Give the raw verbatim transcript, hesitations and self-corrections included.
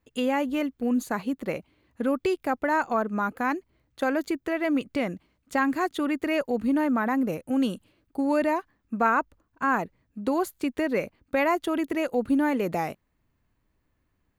ᱮᱭᱟᱭᱜᱮᱞ ᱯᱩᱱ ᱥᱟᱹᱦᱤᱛ ᱨᱮ ''ᱨᱳᱴᱤ ᱠᱟᱯᱲᱟ ᱚᱣᱭᱚᱨ ᱢᱟᱠᱟᱱ'' ᱪᱚᱞᱚᱛᱪᱤᱛᱟᱹᱨ ᱨᱮ ᱢᱤᱫᱴᱟᱝ ᱪᱟᱸᱜᱟ ᱪᱩᱨᱤᱛ ᱨᱮ ᱚᱵᱷᱤᱱᱚᱭ ᱢᱟᱲᱟᱝ ᱨᱮ ᱩᱱᱤ ᱠᱩᱸᱣᱟᱨᱟ, ᱵᱟᱯ ᱟᱨ ᱫᱳᱥᱛᱚ ᱪᱤᱛᱟᱹᱨ ᱨᱮ ᱯᱮᱲᱟ ᱪᱚᱨᱤᱛ ᱨᱮ ᱚᱵᱷᱤᱱᱚᱭ ᱞᱮᱫᱟᱭ ᱾